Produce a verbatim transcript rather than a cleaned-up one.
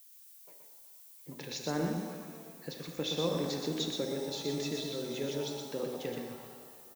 Mentrestant, és professor a l'Institut Superior de Ciències Religioses de Gènova.